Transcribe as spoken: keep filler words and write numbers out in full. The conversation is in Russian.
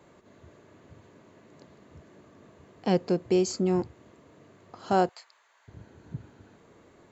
эту песню hot